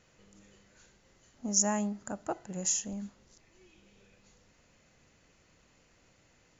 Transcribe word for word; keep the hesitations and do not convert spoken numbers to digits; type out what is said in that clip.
зайка попляши